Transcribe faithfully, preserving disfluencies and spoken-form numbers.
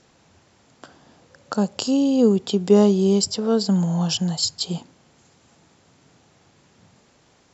какие у тебя есть возможности